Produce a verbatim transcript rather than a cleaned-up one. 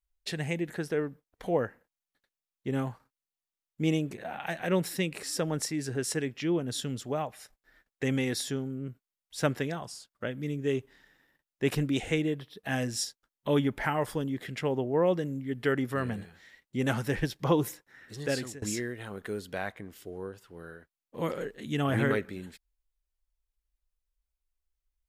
shouldn't hate it because they're poor, you know? Meaning, I, I don't think someone sees a Hasidic Jew and assumes wealth. They may assume something else, right? Meaning they they can be hated as, oh, you're powerful and you control the world and you're dirty vermin. Yeah. You know, there's both. Isn't that it so exists. Weird how it goes back and forth where... Or, you know, I heard... might be in